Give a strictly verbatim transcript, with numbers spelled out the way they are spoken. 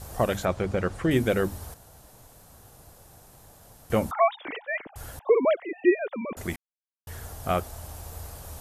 products out there that are free that are don't cost anything. Go to my P C as a monthly uh,